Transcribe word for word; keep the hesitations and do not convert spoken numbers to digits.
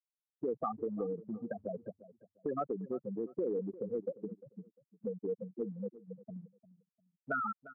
又发生了经济大萧条，所以它等于说很多个人的社会改变，美国很多年的经济上面。那